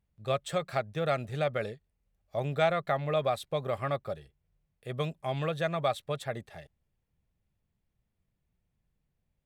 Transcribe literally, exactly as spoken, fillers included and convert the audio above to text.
ଗଛ ଖାଦ୍ୟ ରାନ୍ଧିଲାବେଳେ ଅଙ୍ଗାରକାମ୍ଳ ବାଷ୍ପ ଗ୍ରହଣ କରେ ଏବଂ ଅମ୍ଳଜାନ ବାଷ୍ପ ଛାଡ଼ିଥାଏ ।